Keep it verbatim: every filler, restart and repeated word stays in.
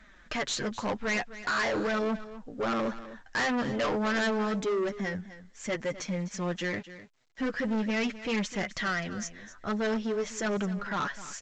catch the culprit, I will, well, I don't know what I will do with him," said the tin soldier, who could be very fierce at times, although he was seldom cross.